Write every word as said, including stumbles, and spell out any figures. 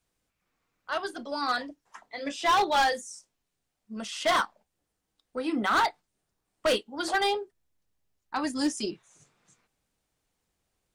I was the blonde, and Michelle was... Michelle. Were you not? Wait, what was her name? I was Lucy.